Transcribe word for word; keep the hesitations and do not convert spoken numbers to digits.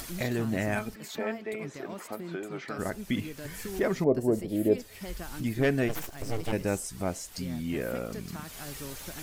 L N R, Sundays im französischen Rugby. Wir haben schon mal drüber geredet. Die können ja das, was die ähm,